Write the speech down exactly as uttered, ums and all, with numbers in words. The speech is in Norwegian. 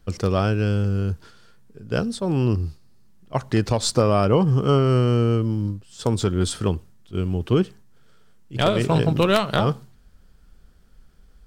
Alt det der, det er en sånn artig tast det der også. Sannsynligvis frontmotor. Ikke ja, frontmotor, ja. ja. ja.